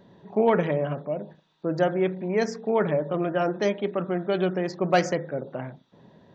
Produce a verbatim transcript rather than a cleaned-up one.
Code है यहाँ पर, तो जब ये पी एस कोड है तो हम लोग जानते हैं कि परपेंडिकुलर जो होता है इसको बाइसेक्ट करता है।